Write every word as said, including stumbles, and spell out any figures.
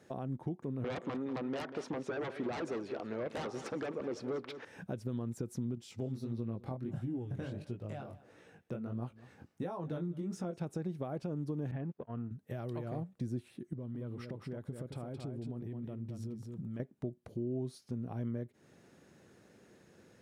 anguckt und hört, man, man merkt, dass man es selber viel leiser sich anhört, dass es dann ganz anders wirkt. Als wenn man es jetzt mit Schwumms in so einer Public-Viewing-Geschichte dann, ja. dann, dann macht. Ja, und dann ging es halt tatsächlich weiter in so eine Hands-on-Area, okay. die sich über mehrere Stockwerke verteilte, wo man eben dann diese MacBook Pros, den iMac